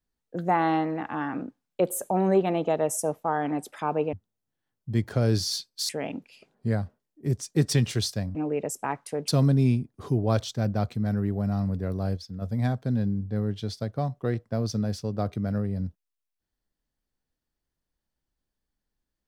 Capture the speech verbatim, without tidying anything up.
then um, it's only going to get us so far, and it's probably going to because drink. Yeah, it's it's interesting. Going to lead us back to a. So many who watched that documentary went on with their lives, and nothing happened, and they were just like, "Oh, great, that was a nice little documentary." And